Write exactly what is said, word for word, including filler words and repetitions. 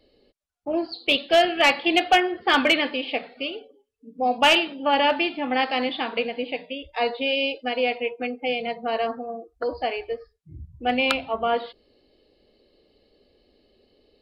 હું સ્પીકર રાખીને પણ સાંભળી નથી શકતી, મોબાઈલ દ્વારા બી જમણા કાને સાંભળી નથી શકતી. આજે મારી આ ટ્રીટમેન્ટ થઈ એના દ્વારા હું બહુ સારી રીતે મને અવાજ